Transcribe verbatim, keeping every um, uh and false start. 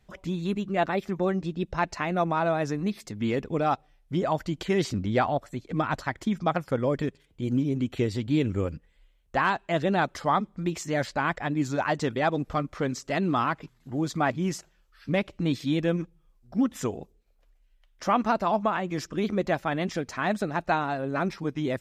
diejenigen erreichen wollen, die die Partei normalerweise nicht wählt oder wie auch die Kirchen, die ja auch sich immer attraktiv machen für Leute, die nie in die Kirche gehen würden. Da erinnert Trump mich sehr stark an diese alte Werbung von Prince Denmark, wo es mal hieß, schmeckt nicht jedem gut so. Trump hatte auch mal ein Gespräch mit der Financial Times und hat da Lunch with the F